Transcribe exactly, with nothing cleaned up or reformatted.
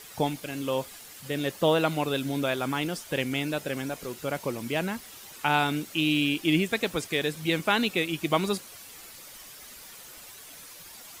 cómprenlo, denle todo el amor del mundo a El Amainos, tremenda, tremenda productora colombiana. Um, y, y dijiste que pues que eres bien fan y que, y que vamos a